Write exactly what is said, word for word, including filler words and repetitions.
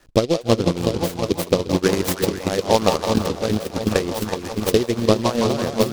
By what other means would thou be raised to high honor and defense and praise, saving by my own